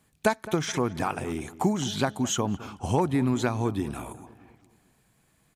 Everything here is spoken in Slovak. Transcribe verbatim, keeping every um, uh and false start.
Tak to šlo ďalej, kus za kusom, hodinu za hodinou.